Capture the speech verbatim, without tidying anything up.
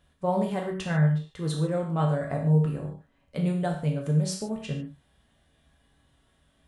Volney had returned to his widowed mother at Mobile, and knew nothing of the misfortune.